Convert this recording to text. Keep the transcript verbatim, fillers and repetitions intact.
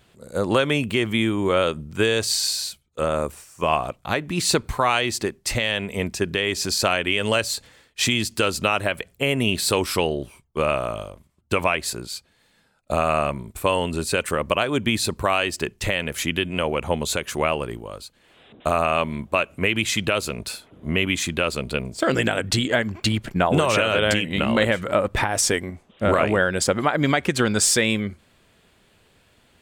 Uh, let me give you uh, this uh, thought. I'd be surprised at ten in today's society, unless she does not have any social uh, devices, um, phones, et cetera. But I would be surprised at ten if she didn't know what homosexuality was. Um, but maybe she doesn't. Maybe she doesn't. And certainly not a deep, I'm deep knowledge no, of it. Deep I, knowledge. You may have a passing uh, right. awareness of it. I mean, my kids are in the same